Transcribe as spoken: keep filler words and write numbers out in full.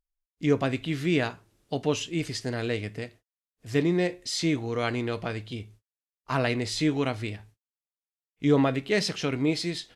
Η οπαδική βία, όπως ήθιστε να λέγεται, δεν είναι σίγουρο αν είναι οπαδική, αλλά είναι σίγουρα βία. Οι ομαδικές εξορμήσεις